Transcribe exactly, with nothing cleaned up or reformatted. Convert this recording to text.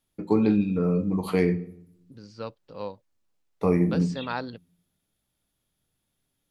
كل الملوخية. بالظبط اه. طيب بس يا ماشي. معلم.